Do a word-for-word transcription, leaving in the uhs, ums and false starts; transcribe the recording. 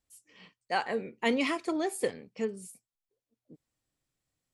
Um, and you have to listen 'cause